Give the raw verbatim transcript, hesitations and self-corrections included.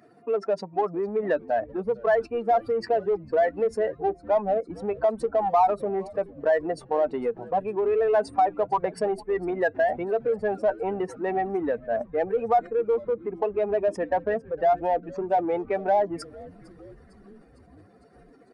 Plus का support भी मिल जाता है। दोस्तों प्राइस के हिसाब से इसका जो ब्राइटनेस है वो कम है, इसमें कम से कम बारह सौ निट्स तक ब्राइटनेस होना चाहिए था। बाकी गोरिल्ला ग्लास फाइव का प्रोटेक्शन इस पे मिल जाता है, फिंगरप्रिंट सेंसर इन डिस्प्ले में मिल जाता है। कैमरे की बात करें दोस्तों, ट्रिपल कैमरे का सेटअप है, पचास मेगापिक्सल का मेन कैमरा है जिस